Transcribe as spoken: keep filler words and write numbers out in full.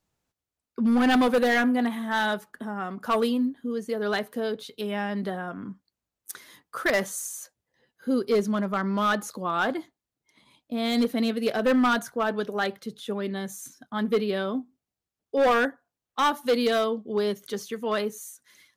when I'm over there, I'm going to have um, Colleen, who is the other life coach, and um, Chris, who is one of our mod squad. And if any of the other mod squad would like to join us on video or off video with just your voice,